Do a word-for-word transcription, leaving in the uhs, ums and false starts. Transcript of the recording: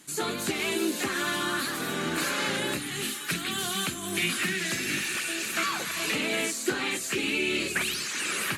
ochenta. Esto es Hit.